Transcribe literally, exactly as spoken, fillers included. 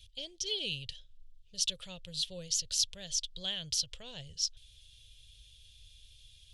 "Indeed?" Mister Cropper's voice expressed bland surprise.